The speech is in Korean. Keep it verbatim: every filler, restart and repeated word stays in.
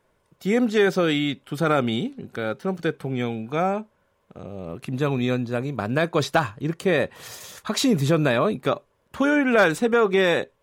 디엠지에서 이 두 사람이 그러니까 트럼프 대통령과 어, 김정은 위원장이 만날 것이다 이렇게 확신이 드셨나요? 그러니까 토요일 날 새벽에